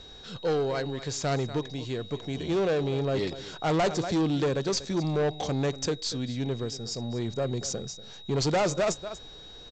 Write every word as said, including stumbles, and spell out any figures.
oh, I'm Rick Asani, book me here, book me there. You know what I mean? Like, yeah. I like to feel led. I just feel more connected to the universe in some way, if that makes sense. You know, so that's, that's, that's